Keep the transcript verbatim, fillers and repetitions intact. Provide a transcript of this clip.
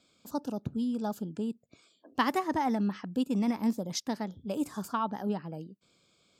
فترة طويلة في البيت. بعدها بقى لما حبيت إن أنا أنزل أشتغل لقيتها صعبة قوي عليا،